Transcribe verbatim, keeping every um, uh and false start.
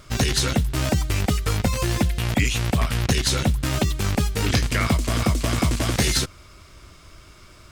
Pizza. Ich mag Pizza. Lecker, Papa, Papa, Pizza.